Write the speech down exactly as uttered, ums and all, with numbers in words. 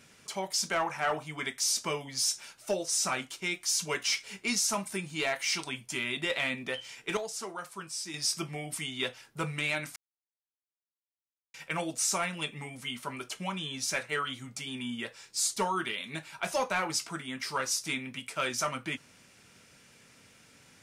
talks about how he would expose false sidekicks, which is something he actually did, and it also references the movie The Man, an old silent movie from the twenties that Harry Houdini starred in. I thought that was pretty interesting because I'm a big